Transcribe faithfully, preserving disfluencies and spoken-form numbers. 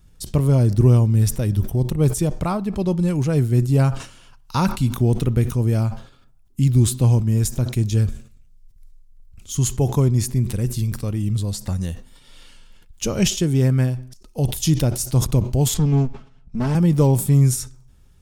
z prvého aj druhého miesta idú quarterbacki a pravdepodobne už aj vedia, akí quarterbackovia idú z toho miesta, keďže sú spokojní s tým tretím, ktorý im zostane. Čo ešte vieme odčítať z tohto posunu? Miami Dolphins